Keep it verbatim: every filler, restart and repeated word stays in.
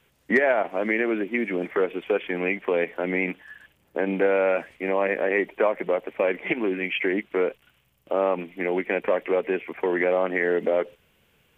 Yeah, I mean, it was a huge win for us, especially in league play. I mean, and, uh, you know, I, I hate to talk about the five-game losing streak, but, um, you know, we kind of talked about this before we got on here about,